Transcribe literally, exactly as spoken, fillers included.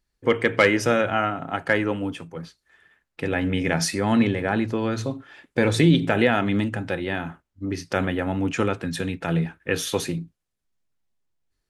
porque el país ha, ha- ha caído mucho, pues, que la inmigración ilegal y todo eso. Pero sí, Italia, a mí me encantaría visitar, me llama mucho la atención Italia, eso sí.